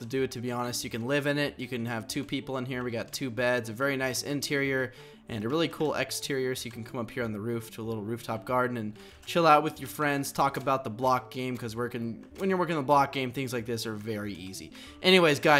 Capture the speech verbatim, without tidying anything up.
to do it, to be honest. You can live in it. You can have two people in here. We got two beds, a very nice interior, and a really cool exterior, so you can come up here on the roof to a little rooftop garden and chill out with your friends, talk about the block game, because working when you're working the block game, things like this are very easy. Anyways, guys,